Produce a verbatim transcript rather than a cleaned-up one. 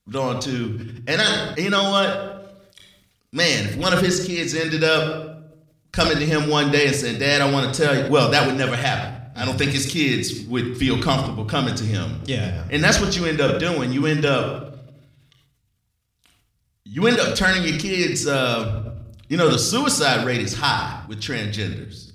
doing too. And I, you know what, man, if one of his kids ended up coming to him one day and said, Dad, I want to tell you, well, that would never happen. I don't think his kids would feel comfortable coming to him. Yeah. And that's what you end up doing. You end up, you end up turning your kids, uh, you know, the suicide rate is high with transgenders.